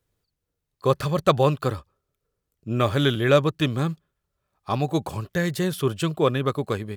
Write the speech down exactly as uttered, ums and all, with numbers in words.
କଥାବାର୍ତ୍ତା ବନ୍ଦ କର, ନହେଲେ ଲୀଳାବତୀ ମ୍ୟା'ମ୍ ଆମକୁ ଘଣ୍ଟାଏ ଯାଏଁ ସୂର୍ଯ୍ୟଙ୍କୁ ଅନେଇବାକୁ କହିବେ ।